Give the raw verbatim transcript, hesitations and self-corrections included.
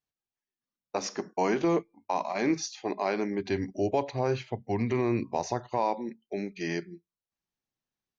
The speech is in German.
Das Gebäude war einst von einem mit dem Oberteich verbundenen Wassergraben umgeben.